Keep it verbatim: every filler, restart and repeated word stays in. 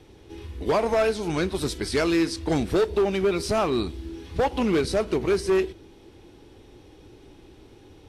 Guarda esos momentos especiales con Foto Universal. Foto Universal te ofrece